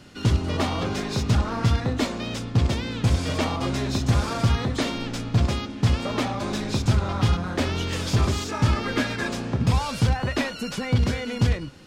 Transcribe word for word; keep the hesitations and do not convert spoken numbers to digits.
Moms had to entertain many men.